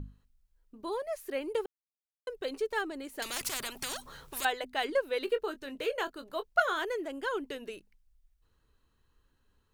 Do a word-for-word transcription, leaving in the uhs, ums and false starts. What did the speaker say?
Bonus రెండు శాతం పెంచుతామనే సమాచారంతో వాళ్ళ కళ్ళు వెలిగిపోతుంటే నాకు గొప్ప ఆనందంగా ఉంటుంది.